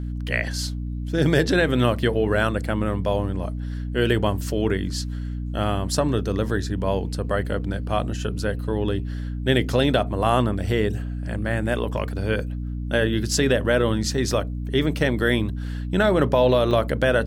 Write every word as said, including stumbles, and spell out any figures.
gas. So imagine having like your all-rounder coming in and bowling like early one forties. Um, some of the deliveries he bowled to break open that partnership, Zach Crawley. Then he cleaned up Milan in the head, and man, that looked like it hurt. Uh, you could see that rattle, and he's, he's like, even Cam Green, you know when a bowler, like a batter